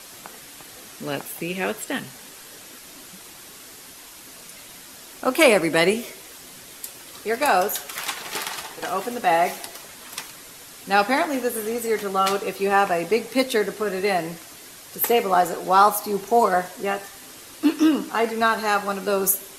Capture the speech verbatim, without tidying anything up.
Let's see how it's done. Okay, everybody, here goes. I'm gonna open the bag. Now, apparently this is easier to load if you have a big pitcher to put it in to stabilize it whilst you pour, yet I do not have one of those